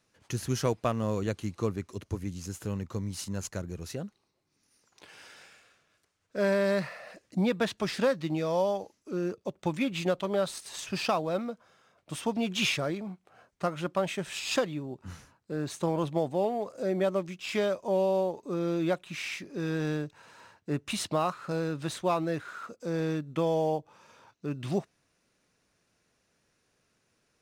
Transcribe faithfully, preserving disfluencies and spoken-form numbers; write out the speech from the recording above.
Czy słyszał pan o jakiejkolwiek odpowiedzi ze strony komisji na skargę Rosjan? E, nie bezpośrednio y, odpowiedzi, natomiast słyszałem dosłownie dzisiaj, także pan się wstrzelił y, z tą rozmową, y, mianowicie o y, jakichś y, y, pismach y, wysłanych y, do y, dwóch